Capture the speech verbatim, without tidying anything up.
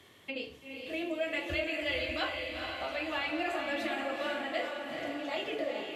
ഇത്രയും മുഴുവൻ ഡെക്കറേറ്റ് ചെയ്ത് കഴിയുമ്പോൾ പപ്പയ്ക്ക് ഭയങ്കര സന്തോഷമാണ്. പപ്പ വന്നിട്ട് ലൈറ്റ് ഇട്ട് കഴിയും.